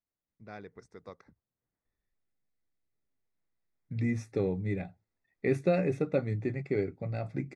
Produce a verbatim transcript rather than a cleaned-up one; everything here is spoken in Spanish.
Dale, pues te toca. Listo, mira. Esta, esta también tiene que ver con África